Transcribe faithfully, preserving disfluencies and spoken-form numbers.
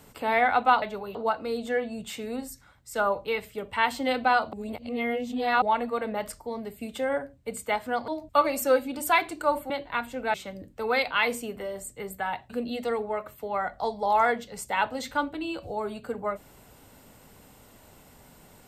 care about graduation, what major you choose. So if you're passionate about green energy now, want to go to med school in the future, it's definitely okay. So if you decide to go for it after graduation, the way I see this is that you can either work for a large established company or you could work